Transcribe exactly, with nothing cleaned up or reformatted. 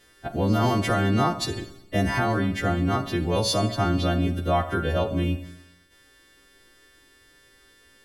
Well, now I'm trying not to. And how are you trying not to? Well, sometimes I need the doctor to help me